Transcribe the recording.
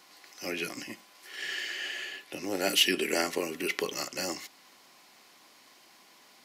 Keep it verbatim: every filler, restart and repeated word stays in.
Or is that me? Don't know whether that sealed it around for. I've just put that down.